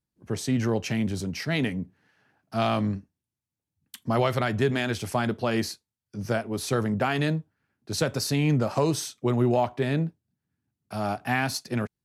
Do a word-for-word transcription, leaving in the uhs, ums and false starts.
procedural changes in training. Um, my wife and I did manage to find a place that was serving dine-in. To set the scene, the hosts, when we walked in, uh, asked in a